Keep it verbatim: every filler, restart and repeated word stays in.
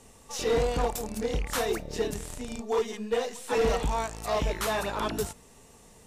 Check couple mixtape, jealousy where your nuts at. I'm the heart of Atlanta, I'm the